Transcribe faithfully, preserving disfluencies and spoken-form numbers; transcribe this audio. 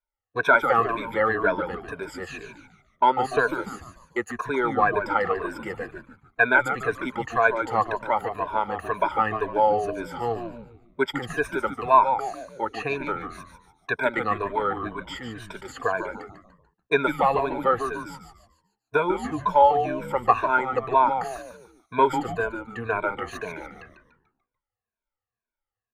which I found to be very relevant to this issue. On the surface, it's clear why the title is given, and that's because people tried to talk to Prophet Muhammad from behind the walls of his home, which consisted of blocks or chambers, depending on the word we would choose to describe it. In the following verses, those who call you from behind the blocks, most of them do not understand.